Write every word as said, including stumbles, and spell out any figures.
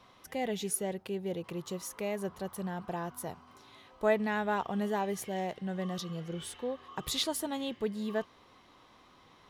režisérky Věry Kryčevské Zatracená práce. Pojednává o nezávislé novinařině v Rusku a přišla se na něj podívat